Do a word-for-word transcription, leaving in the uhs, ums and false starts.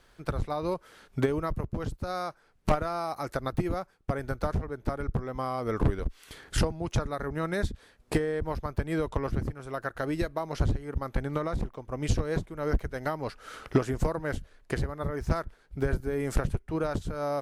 traslado de una propuesta para alternativa para intentar solventar el problema del ruido. Son muchas las reuniones que hemos mantenido con los vecinos de la Carcavilla, vamos a seguir manteniéndolas y el compromiso es que una vez que tengamos los informes que se van a realizar desde infraestructuras uh,